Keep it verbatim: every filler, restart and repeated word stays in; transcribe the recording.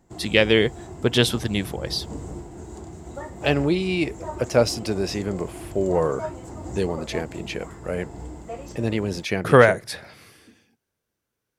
together, but just with a new voice. And we attested to this even before they won the championship, right? And then he wins the championship. Correct.